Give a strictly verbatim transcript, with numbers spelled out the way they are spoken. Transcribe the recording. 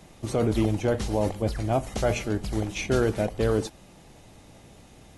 so to the injector well with enough pressure to ensure that there is